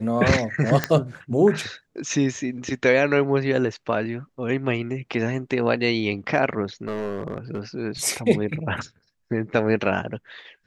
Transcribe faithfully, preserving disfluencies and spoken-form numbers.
No, no, mucho. Sí, sí, si todavía no hemos ido al espacio, ahora imagine que esa gente vaya ahí en carros, no, eso, eso está muy Sí. raro, está muy raro.